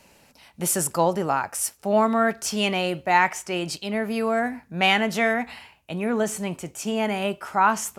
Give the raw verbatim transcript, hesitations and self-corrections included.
This is Goldilocks, former T N A backstage interviewer, manager, and you're listening to T N A Cross